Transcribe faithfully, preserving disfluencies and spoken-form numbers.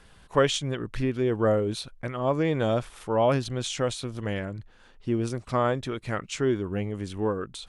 question that repeatedly arose, and oddly enough, for all his mistrust of the man, he was inclined to account true the ring of his words.